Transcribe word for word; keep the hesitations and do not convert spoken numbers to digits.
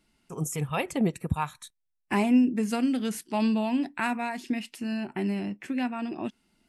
uns denn heute mitgebracht? Ein besonderes Bonbon, aber ich möchte eine Triggerwarnung aussprechen.